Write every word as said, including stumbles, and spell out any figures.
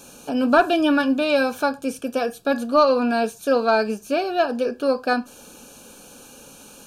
Nu, babiņa man bija faktiski tāds pats galvenais cilvēks dzīvē, to, ka